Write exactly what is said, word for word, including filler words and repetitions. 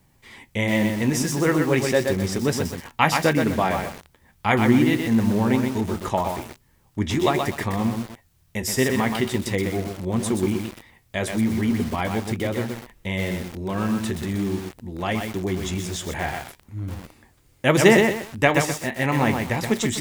And, and this is literally what he said to me. He said, listen, I study the Bible. I read it in the morning over coffee. Would you like to come and sit at my kitchen table once a week as we read the Bible together and learn to do life the way Jesus would have? That was it. That was, and I'm like, that's what you